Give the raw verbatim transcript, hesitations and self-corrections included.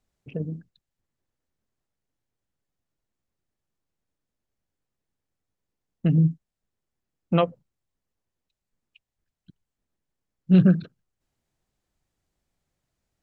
No.